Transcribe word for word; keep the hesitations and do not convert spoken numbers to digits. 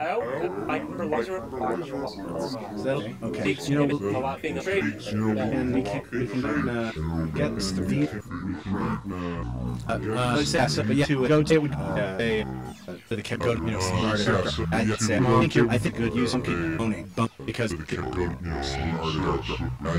Okay. You know, and we can, we can uh, get the V. Uh, uh, yeah, so, but yeah, to go to uh, a to the go to you know smarter. I think I think good use some owning because.